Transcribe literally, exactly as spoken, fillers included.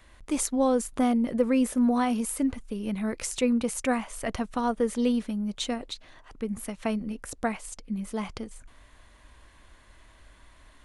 This was, then, the reason why his sympathy in her extreme distress at her father's leaving the church had been so faintly expressed in his letters.